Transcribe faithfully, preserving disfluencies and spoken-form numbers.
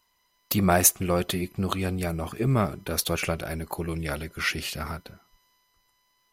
Die meisten Leute ignorieren ja noch immer, dass Deutschland eine koloniale Geschichte hatte.